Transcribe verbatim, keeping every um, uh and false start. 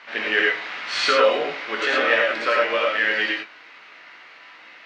in here. So what generally happens is I go out here and